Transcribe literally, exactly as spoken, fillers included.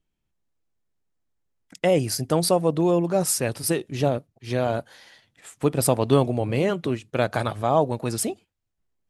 É isso. Então Salvador é o lugar certo. Você já já foi pra Salvador em algum momento, pra carnaval, alguma coisa assim?